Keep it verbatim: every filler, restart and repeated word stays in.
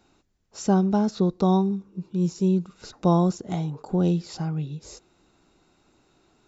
Sambal Sotong Balls and Kueh